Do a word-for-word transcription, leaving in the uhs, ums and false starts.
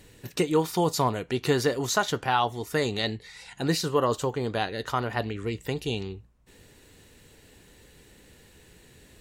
get your thoughts on it, because it was such a powerful thing, and and this is what I was talking about. It kind of had me rethinking